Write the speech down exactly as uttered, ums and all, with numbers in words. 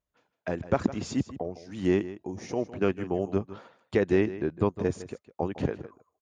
Elle participe en juillet aux championnats du monde cadet de Donetsk en Ukraine.